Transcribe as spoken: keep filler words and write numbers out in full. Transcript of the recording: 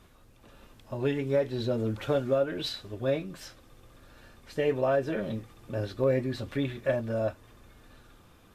The leading edges of the twin rudders, the wings, stabilizer, and let's go ahead and do some pre and uh,